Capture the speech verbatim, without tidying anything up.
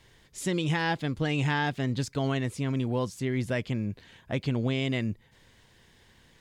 simming half and playing half and just going and see how many World Series I can I can win. And